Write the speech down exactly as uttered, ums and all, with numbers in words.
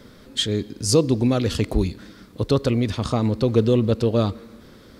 שזו דוגמה לחיקוי. אותו תלמיד חכם, אותו גדול בתורה,